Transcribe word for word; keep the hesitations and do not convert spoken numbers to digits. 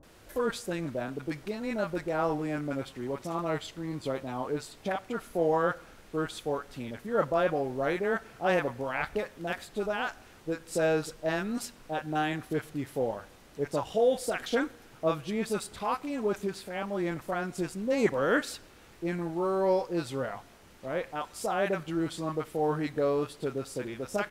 First thing then, the beginning of the Galilean ministry, what's on our screens right now, is chapter four, verse fourteen. If you're a Bible writer, I have a bracket next to that that says ends at nine fifty-four. It's a whole section of Jesus talking with his family and friends, his neighbors, in rural Israel, right, outside of Jerusalem before he goes to the city. The second